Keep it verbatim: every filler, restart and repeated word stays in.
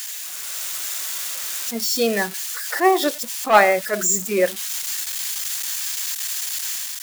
Афина, какая же тупая, как зверь.